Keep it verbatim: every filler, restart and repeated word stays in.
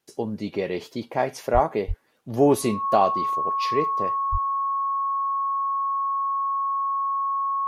Um die Gerechtigkeitsfrage, wo sind da die Fortschritte?